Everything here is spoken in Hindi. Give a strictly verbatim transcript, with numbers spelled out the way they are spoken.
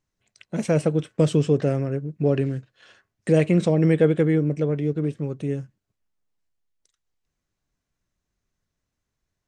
ऐसा ऐसा कुछ महसूस होता है हमारे बॉडी में। क्रैकिंग साउंड में कभी कभी मतलब हड्डियों के बीच में होती है।